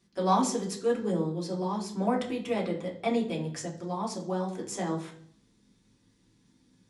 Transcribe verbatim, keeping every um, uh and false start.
The loss of its goodwill was a loss more to be dreaded than anything except the loss of wealth itself.